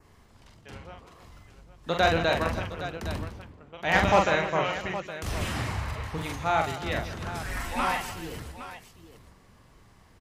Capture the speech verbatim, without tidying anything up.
Don't die, don't die, don't die, don't die. I have force, I have force. กูยิงพลาดไอ้เหี้ย